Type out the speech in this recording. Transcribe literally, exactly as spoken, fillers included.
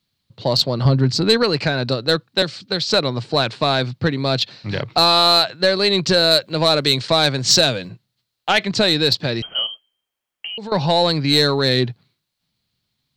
plus one hundred. So they really kind of don't. They're they're they're set on the flat five pretty much. Yeah. Uh, they're leaning to Nevada being five and seven. I can tell you this, Petty. Overhauling the air raid